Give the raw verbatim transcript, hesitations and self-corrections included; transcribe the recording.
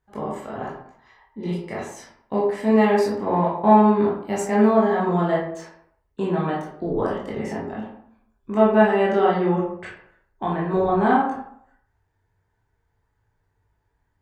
på för att lyckas. Och fundera också på om jag ska nå det här målet inom ett år till exempel. Vad behöver jag då ha gjort om en månad?